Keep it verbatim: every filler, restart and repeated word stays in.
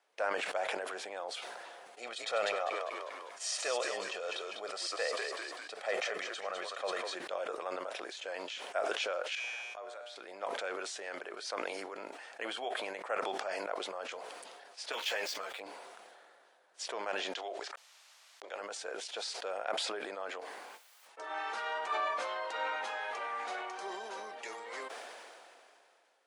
damaged back and everything else. He was turning up, still injured, with a stick, to pay tribute to one of his colleagues who died at the London Metal Exchange at the church. I was absolutely knocked over to see him, but it was something he wouldn't... And he was walking in incredible pain. That was Nigel. Still chain smoking. Still managing to walk with... I'm going to miss it. It's just uh, absolutely Nigel.